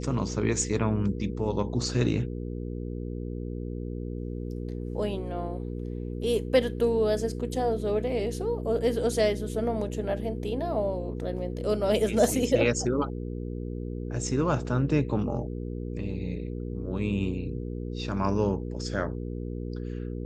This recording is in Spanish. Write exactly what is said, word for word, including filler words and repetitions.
Esto no sabía si era un tipo docuserie. Uy, no. Y, ¿pero tú has escuchado sobre eso? O, es, o sea, ¿eso sonó mucho en Argentina o realmente, o no habías Sí, sí, sí, nacido? ha sido, ba- ha sido bastante como eh, muy llamado, o sea,